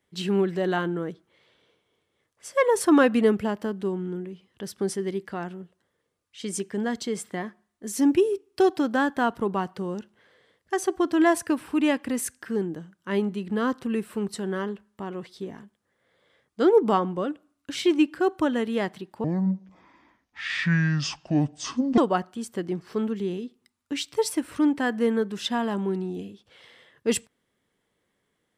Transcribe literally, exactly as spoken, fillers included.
Jimul de la noi. Să-i lăsăm mai bine în plata Domnului, răspunse Dricarul. Și zicând acestea, zâmbi totodată aprobator ca să potolească furia crescândă a indignatului funcțional parohial. Domnul Bumble își ridică pălăria tricou și, scoțând o batistă din fundul ei, își șterse fruntea de nădușeala mâniei, își